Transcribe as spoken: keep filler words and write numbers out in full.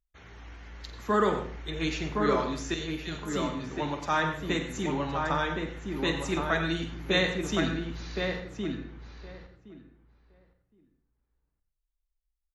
Further, in Haitian Creole, you say Haitian Creole. One more time, fait-il. One more time, fait-il. Fait-il. Finally, fait-il. Fait-il.